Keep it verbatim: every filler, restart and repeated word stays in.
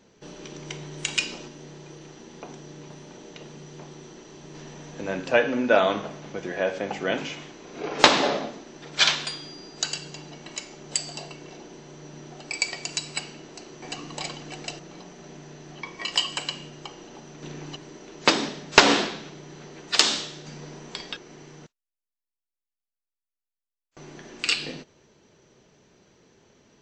And then tighten them down with your half inch wrench.